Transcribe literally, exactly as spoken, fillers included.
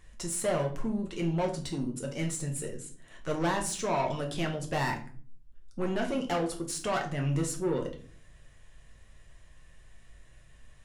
to sell proved in multitudes of instances the last straw on the camel's back. When nothing else would start them, this would.